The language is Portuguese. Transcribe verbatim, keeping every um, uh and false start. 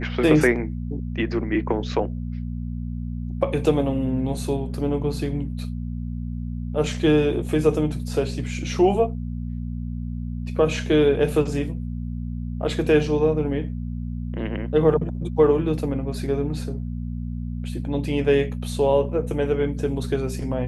As pessoas Sim. conseguem ir dormir com o som. Pá, eu também não, não sou, também não consigo muito. Acho que foi exatamente o que disseste, tipo, ch- chuva, tipo, acho que é fazível. Acho que até ajuda a dormir. Uhum. Agora, muito barulho eu também não consigo adormecer. Mas tipo, não tinha ideia que o pessoal eh, também deve meter músicas assim mais